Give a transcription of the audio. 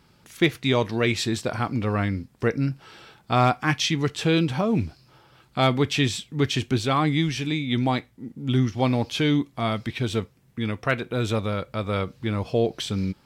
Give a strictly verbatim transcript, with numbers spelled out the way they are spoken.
fifty-odd races that happened around Britain uh, actually returned home, uh, which is which is bizarre. Usually you might lose one or two uh, because of, you know, predators, other other you know hawks and